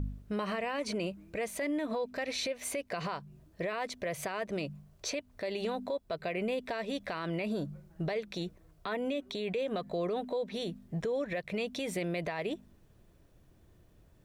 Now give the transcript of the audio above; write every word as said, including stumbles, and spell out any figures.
महाराज ने प्रसन्न होकर शिव से कहा, राजप्रसाद में छिपकलियों को पकड़ने का ही काम नहीं, बल्कि अन्य कीड़े मकोड़ों को भी दूर रखने की जिम्मेदारी